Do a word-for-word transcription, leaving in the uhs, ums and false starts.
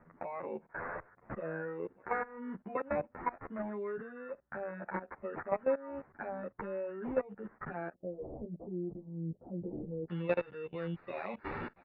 bottle. So, um, when I packed my order, uh, at Post Office, uh, the real dispatch of shampoo and conditioners and leather were in sale.